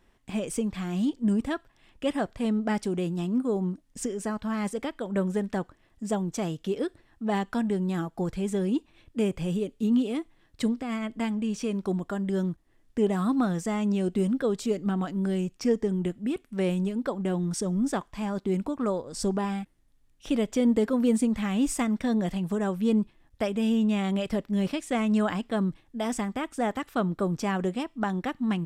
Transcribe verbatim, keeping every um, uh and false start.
hệ sinh thái, núi thấp, kết hợp thêm ba chủ đề nhánh gồm sự giao thoa giữa các cộng đồng dân tộc, dòng chảy ký ức và con đường nhỏ của thế giới để thể hiện ý nghĩa chúng ta đang đi trên cùng một con đường. Từ đó mở ra nhiều tuyến câu chuyện mà mọi người chưa từng được biết về những cộng đồng sống dọc theo tuyến quốc lộ số ba. Khi đặt chân tới công viên sinh thái San Khâng ở thành phố Đào Viên, tại đây nhà nghệ thuật người khách gia Nhô Ái Cầm đã sáng tác ra tác phẩm cổng chào được ghép bằng các mảnh